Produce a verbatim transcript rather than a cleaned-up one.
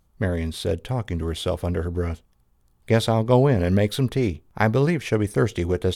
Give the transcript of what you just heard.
Marion said, talking to herself under her breath. "Guess I'll go in and make some tea. I believe she'll be thirsty with this